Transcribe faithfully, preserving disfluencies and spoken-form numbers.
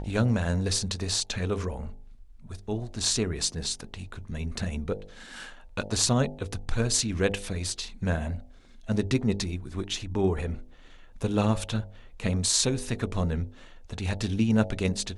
The young man listened to this tale of wrong with all the seriousness that he could maintain, but at the sight of the pursy, red-faced man and the dignity with which he bore him, the laughter came so thick upon him that he had to lean up against it